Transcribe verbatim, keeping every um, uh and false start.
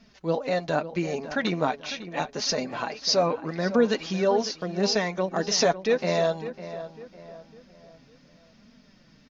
will end up being pretty much at the same height. So remember that heels from this angle are deceptive, and